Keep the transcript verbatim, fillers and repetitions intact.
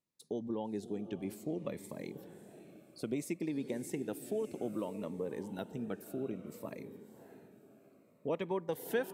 oblong is going to be four by five. So basically we can say the fourth oblong number is nothing but four into five. What about the fifth